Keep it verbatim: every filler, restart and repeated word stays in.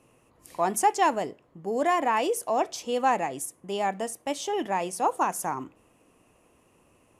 कौन सा चावल? बोरा राइस और छेवा rice. They are the special rice of Assam.